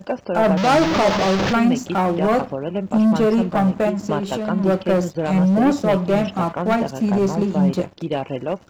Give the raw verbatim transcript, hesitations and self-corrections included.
A bulk of our clients are worth injury compensation workers, and most of them are quite seriously injured.